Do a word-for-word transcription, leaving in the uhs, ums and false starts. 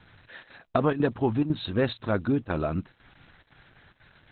Aber in der Provinz Västra Götaland